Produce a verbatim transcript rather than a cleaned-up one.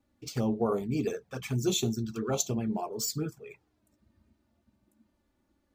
detail where I need it that transitions into the rest of my model smoothly.